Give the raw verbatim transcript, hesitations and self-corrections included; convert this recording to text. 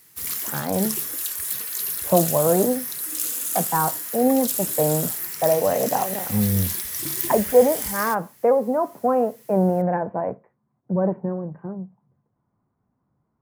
time to worry about any of the things that I worry about now. Mm. I didn't have, there was no point in me that I was like, what if no one comes?